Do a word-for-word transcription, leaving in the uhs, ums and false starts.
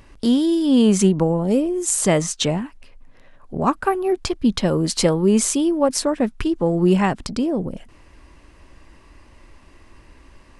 "Easy, boys," says Jack. "Walk on your tippy toes till we see what sort of people we have to deal with."